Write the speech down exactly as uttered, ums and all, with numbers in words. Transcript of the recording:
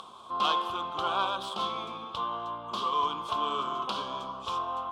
like the grass we grow and flourish.